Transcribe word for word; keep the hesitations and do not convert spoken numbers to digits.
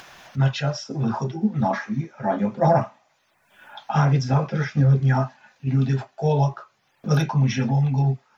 на час виходу нашої радіопрограми. А від завтрашнього дня люди в Колок, Великому Жілонгу,